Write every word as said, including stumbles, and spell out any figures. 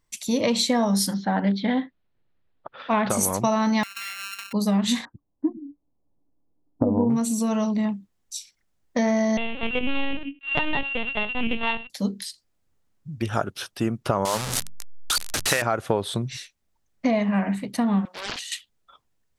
Ki eşya olsun sadece. Artist Tamam. falan yap uzar. Tamam. Bulması zor oluyor. Ee, tut. Bir harf tutayım. Tamam. T harfi olsun. T harfi tamamdır.